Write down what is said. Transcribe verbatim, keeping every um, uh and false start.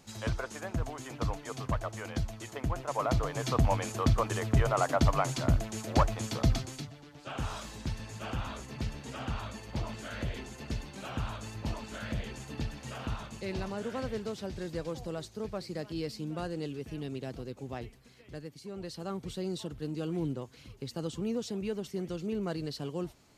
El presidente Bush interrumpió sus vacaciones y se encuentra volando en estos momentos con dirección a la Casa Blanca, Washington. En la madrugada del dos al tres de agosto, las tropas iraquíes invaden el vecino emirato de Kuwait. La decisión de Saddam Hussein sorprendió al mundo. Estados Unidos envió doscientos mil marines al Golfo